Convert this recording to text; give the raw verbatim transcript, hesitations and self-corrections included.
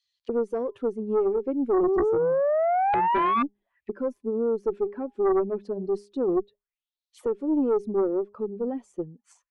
The result was a year of invalidism, and then, because the rules of recovery were not understood, several years more of convalescence.